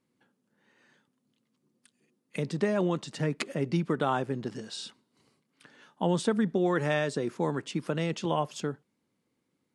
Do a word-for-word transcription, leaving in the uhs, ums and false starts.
And today I want to take a deeper dive into this. Almost every board has a former chief financial officer,